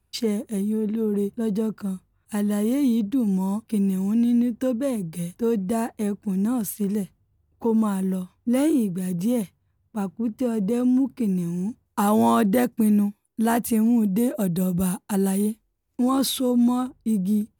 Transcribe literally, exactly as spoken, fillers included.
iṣẹ́ ẹ̀yin olóore lọ́jọ́ kan. Àlàyé yìí dùn mọ́ Kìnìún nínú tó bẹ́ẹ̀ gẹ́ tó dá ẹkùn náà sílẹ̀ kó máa lọ. Lẹ́yìn ìgbà díẹ̀, pàkúté ọdẹ mú Kìnìún. Àwọn ọdẹ pinnu láti mú un dé ọ̀dọ̀ ọba aláyé. Wọ́n so mọ́ igi